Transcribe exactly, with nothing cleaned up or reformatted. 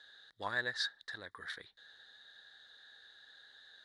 Wireless telegraphy.